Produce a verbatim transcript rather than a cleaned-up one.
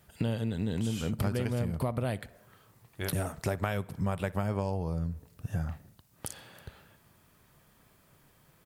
een, een, een, een probleem uh, qua bereik. Ja. ja, het lijkt mij ook, maar het lijkt mij wel, uh, ja.